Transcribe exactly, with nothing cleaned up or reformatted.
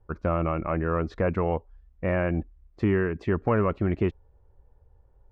work done on, on your own schedule. And to your to your point about communication,